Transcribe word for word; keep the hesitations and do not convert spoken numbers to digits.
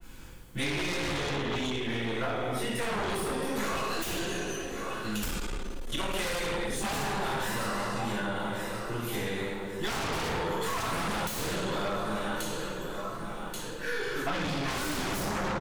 매개소리가 실제로 이렇게 수학을 안 하잖아. 그냥 그렇게 야! 그냥 아니